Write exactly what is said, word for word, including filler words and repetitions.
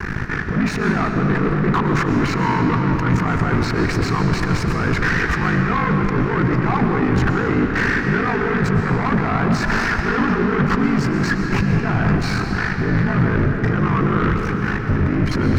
We set out the name of the quote from Psalm thirty-five, five, and six. The psalmist testifies, "For I know that the Lord, the Yahweh, is great, and that our Lord is above all gods. Whatever the Lord pleases, he does, in heaven and on earth, in the deeps and